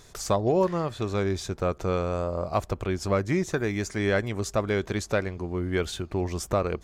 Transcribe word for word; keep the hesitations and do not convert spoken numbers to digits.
салона, все зависит от э, автопроизводителя. Если они выставляют рестайлинговую версию, то уже старая